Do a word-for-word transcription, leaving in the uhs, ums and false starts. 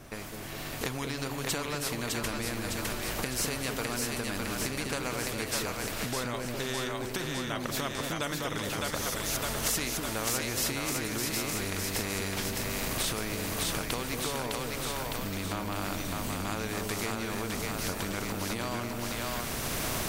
Es muy lindo escucharla, sino que también enseña permanentemente, te invita a la reflexión. Bueno, eh, usted es una persona profundamente religiosa. Sí, la verdad que sí, Luis. Este, soy católico, mi mamá, mi madre de pequeño, bueno, la primera comunión.